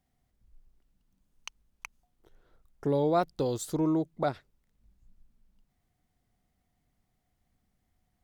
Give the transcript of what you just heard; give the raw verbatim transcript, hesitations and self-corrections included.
Kloat to sruluk bah.